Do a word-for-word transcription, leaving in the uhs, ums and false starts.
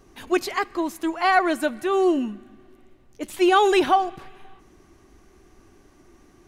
which echoes through eras of doom. It's the only hope